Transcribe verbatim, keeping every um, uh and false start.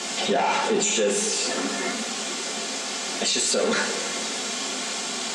yeah, it's just, it's just so